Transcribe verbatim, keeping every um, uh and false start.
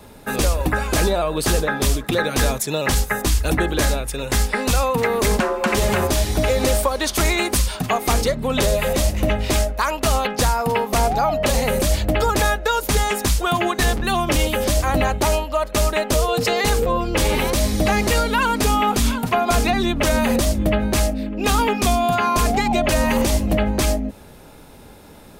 Anyhow, I go slap them, we clear them out, you know. And baby like that, you know. No, yeah. In it for the streets of Ajegule. Thank God Jehovah don't bless. Gonna those days where would they blow me? And I thank God for the doje for me. Thank you, Lord, for my daily bread. No more, I get get bread.